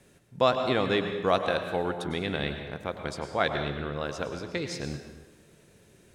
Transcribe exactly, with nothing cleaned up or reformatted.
But, you know, they brought that forward to me, and I, I thought to myself, well, I didn't even realize that was the case. And